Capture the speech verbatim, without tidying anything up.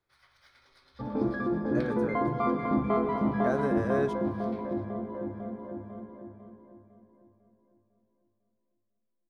Evet, evet. Yani, eee, ş